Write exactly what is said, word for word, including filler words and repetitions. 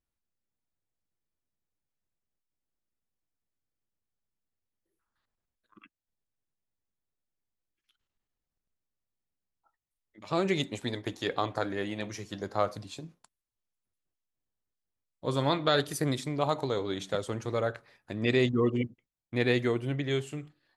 Daha önce gitmiş miydin peki Antalya'ya yine bu şekilde tatil için? O zaman belki senin için daha kolay oluyor işler. Sonuç olarak hani nereye gördüğünü, nereye gördüğünü biliyorsun.